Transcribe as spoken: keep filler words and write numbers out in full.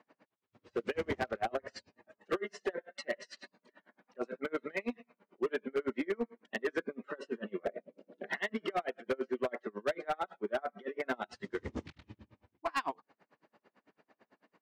So there we have it, Alex. A three-step test. Does it move me? Would it move you? And is it impressive anyway? A handy guide for those who'd like to rate art without getting an arts degree. Wow!